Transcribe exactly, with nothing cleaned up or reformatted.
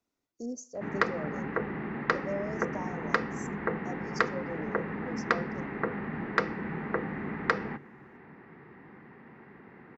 East of the Jordan, the various dialects of East Jordanian were spoken.